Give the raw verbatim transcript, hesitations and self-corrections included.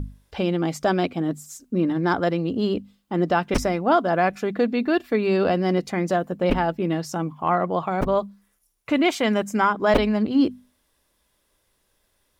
pain in my stomach and it's, you know, not letting me eat. And the doctor's saying, well, that actually could be good for you. And then it turns out that they have, you know, some horrible, horrible condition that's not letting them eat.